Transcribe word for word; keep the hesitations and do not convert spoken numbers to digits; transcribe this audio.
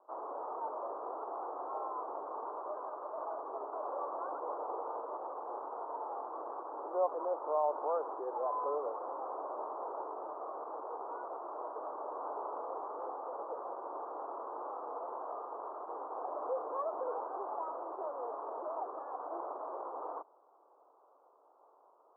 Milking this for all it's worth, kid, yeah, clearly.